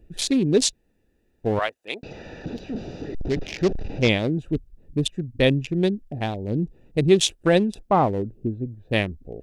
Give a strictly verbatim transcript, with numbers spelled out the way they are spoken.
I've seen this before, I think. Mister Pickwick shook hands with Mister Benjamin Allen, and his friends followed his example.